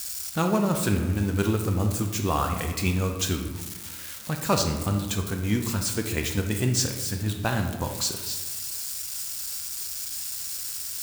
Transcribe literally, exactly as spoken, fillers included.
Now one afternoon in the middle of the month of July eighteen oh two, my cousin undertook a new classification of the insects in his bandboxes.